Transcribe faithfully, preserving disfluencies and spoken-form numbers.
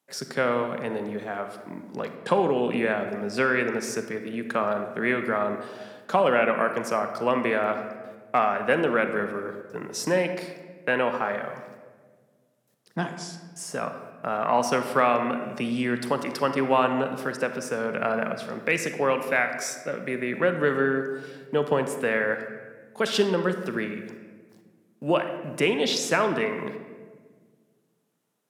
Mexico, and then you have, like, total, you have the Missouri, the Mississippi, the Yukon, the Rio Grande, Colorado, Arkansas, Columbia, uh, then the Red River, then the Snake, then Ohio. Nice. So, uh, also from the year twenty twenty-one, the first episode, uh, that was from Basic World Facts. That would be the Red River. No points there. Question number three. What Danish-sounding